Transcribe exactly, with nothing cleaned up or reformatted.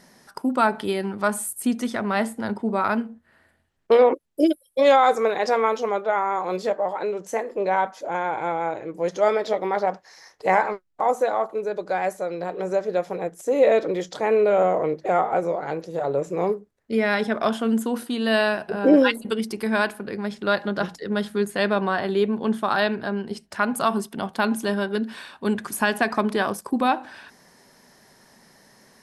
Kuba gehen. Was zieht dich am meisten an Kuba an? Mm, Ja, also meine Eltern waren schon mal da und ich habe auch einen Dozenten gehabt, äh, äh, wo ich Dolmetscher gemacht habe. Der war auch sehr oft und sehr begeistert und der hat mir sehr viel davon erzählt und die Strände und ja, also eigentlich alles, ne? Ja, ich habe auch schon so viele äh, Reiseberichte gehört von irgendwelchen Leuten und dachte immer, ich will es selber mal erleben. Und vor allem, ähm, ich tanze auch, also ich bin auch Tanzlehrerin und Salsa kommt ja aus Kuba.